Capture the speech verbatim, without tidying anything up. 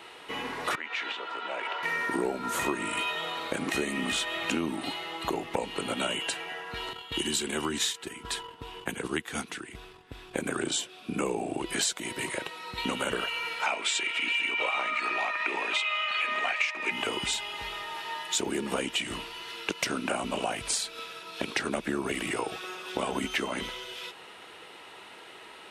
Creatures of the night roam free, and things do go bump in the night. It is in every state and every country, and there is no escaping it, no matter how safe you feel behind your locked doors and latched windows. So we invite you to turn down the lights and turn up your radio while we join